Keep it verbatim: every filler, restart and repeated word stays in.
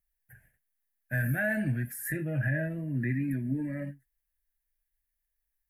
A man with silver hair leading a woman